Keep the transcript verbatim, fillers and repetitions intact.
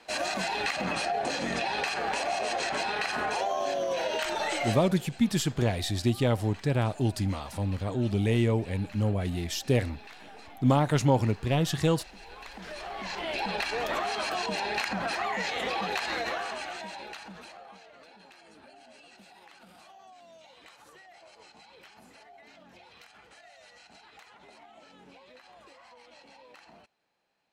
De Woutertje Pieterse prijs is dit jaar voor Terra Ultima van Raoul de Leo en Noah J. Stern. De makers mogen het prijzengeld